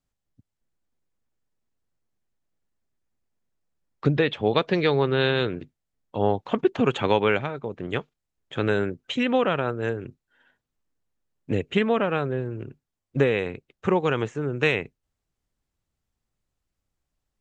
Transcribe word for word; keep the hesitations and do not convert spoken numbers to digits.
근데 저 같은 경우는 어, 컴퓨터로 작업을 하거든요. 저는 필모라라는 네, 필모라라는 네, 프로그램을 쓰는데